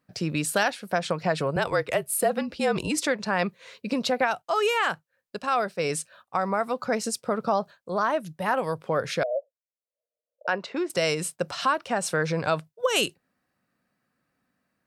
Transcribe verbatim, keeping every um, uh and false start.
TV slash Professional Casual Network at seven p.m. Eastern Time, you can check out, oh yeah, The Power Phase, our Marvel Crisis Protocol live battle report show. On Tuesdays, the podcast version of Wait,